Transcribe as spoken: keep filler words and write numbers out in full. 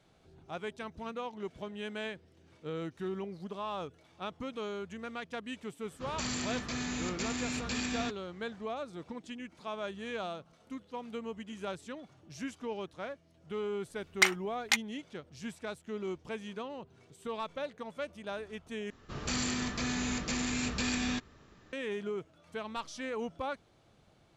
avec un point d'orgue le premier mai euh, que l'on voudra un peu de, du même acabit que ce soir. Bref, euh, l'intersyndicale meldoise continue de travailler à toute forme de mobilisation jusqu'au retrait de cette loi inique, jusqu'à ce que le président se rappelle qu'en fait il a été et le faire marcher au pas